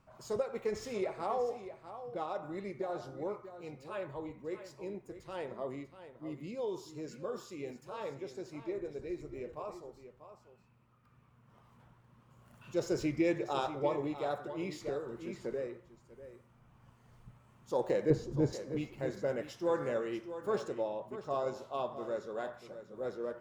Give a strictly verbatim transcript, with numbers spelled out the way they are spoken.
So that we can see how God really does work in time, how he breaks into time, how he reveals his mercy in time, just as he did in the days of the apostles. Just as he did uh, one week after Easter, which is today. So, okay, this, this week has been extraordinary, first of all, because of the resurrection. The resurrection